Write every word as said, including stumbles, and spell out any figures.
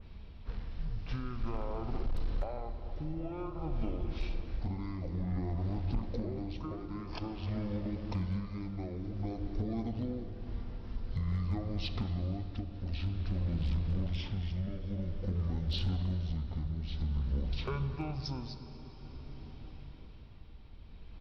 llegar a acuerdos regularmente con las parejas. Logro que lleguen a un acuerdo y digamos que el noventa por ciento de los divorcios logro convencerlos de que no se divorcien. Entonces